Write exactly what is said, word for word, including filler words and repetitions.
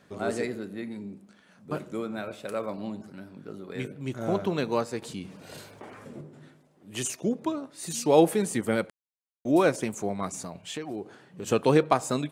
Mas aí eu digo, doidona, ela cheirava muito, né? Muita zoeira. Me, me ah. conta um negócio aqui. Desculpa se soar ofensivo, chegou essa informação. Chegou. Eu só estou repassando